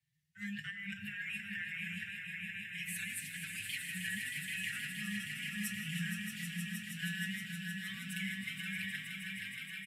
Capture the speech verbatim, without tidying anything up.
And I'm very, very excited for the weekend. And I think I'm going to be able to do that. Um,